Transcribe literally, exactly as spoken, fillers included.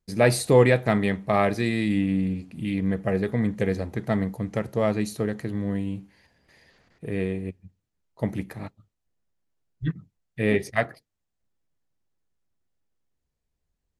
es la historia también, parce, y, y me parece como interesante también contar toda esa historia que es muy eh, complicada. Ujú. Exacto.